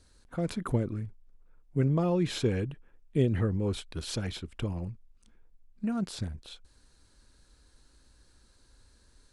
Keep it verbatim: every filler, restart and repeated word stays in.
Consequently, when Molly said, in her most decisive tone, "Nonsense,"